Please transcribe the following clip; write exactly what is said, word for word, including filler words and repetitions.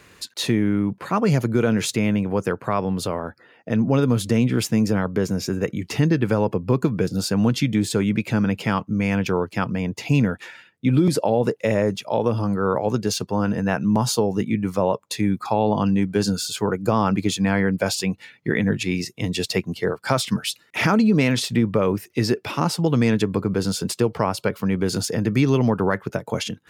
to probably have a good understanding of what their problems are. And one of the most dangerous things in our business is that you tend to develop a book of business. And once you do so, you become an account manager or account maintainer. You lose all the edge, all the hunger, all the discipline, and that muscle that you develop to call on new business is sort of gone because now you're investing your energies in just taking care of customers. How do you manage to do both? Is it possible to manage a book of business and still prospect for new business? And to be a little more direct with that question,